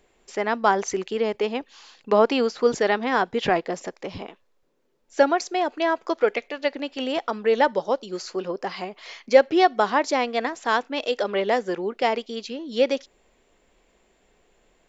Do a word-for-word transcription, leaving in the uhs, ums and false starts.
से ना बाल सिल्की रहते हैं। बहुत ही यूजफुल सीरम है, आप भी ट्राई कर सकते हैं। समर्स में अपने आप को प्रोटेक्टेड रखने के लिए अम्ब्रेला बहुत यूजफुल होता है। जब भी आप बाहर जाएंगे ना, साथ में एक अम्ब्रेला जरूर कैरी कीजिए। ये देखिए